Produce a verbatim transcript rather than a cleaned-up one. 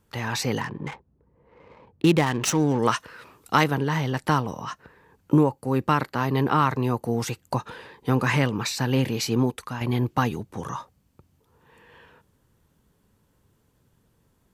toteaa selänne. Idän suulla, aivan lähellä taloa, nuokkui partainen aarniokuusikko, jonka helmassa lirisi mutkainen pajupuro.